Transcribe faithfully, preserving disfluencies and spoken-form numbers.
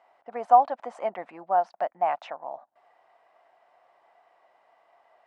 The result of this interview was but natural.